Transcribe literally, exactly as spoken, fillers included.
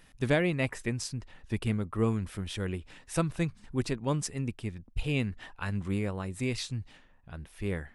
The very next instant there came a groan from Shirley, something which at once indicated pain and realization and fear.